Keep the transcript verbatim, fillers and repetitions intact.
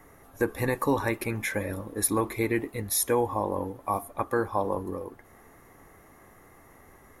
The Pinnacle Hiking Trail is located in Stowe Hollow off Upper Hollow Road.